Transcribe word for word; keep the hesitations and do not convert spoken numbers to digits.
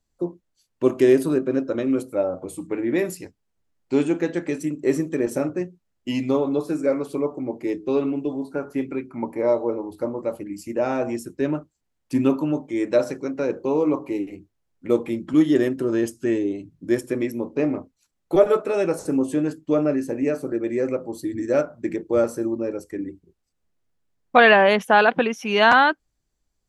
porque de eso depende también nuestra pues, supervivencia. Entonces yo creo que es, in- es interesante y no, no sesgarlo solo como que todo el mundo busca siempre como que, ah, bueno, buscamos la felicidad y ese tema, sino como que darse cuenta de todo lo que, lo que incluye dentro de este, de este mismo tema. ¿Cuál otra de las emociones tú analizarías o le verías la posibilidad de que pueda ser una de las que eliges? ¿Cuál era? Estaba la felicidad.